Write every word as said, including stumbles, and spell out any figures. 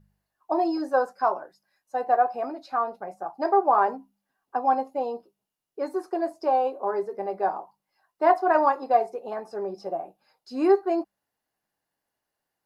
Only use those colors. So I thought, okay, I'm going to challenge myself. Number one, I want to think, is this going to stay or is it going to go? That's what I want you guys to answer me today. Do you think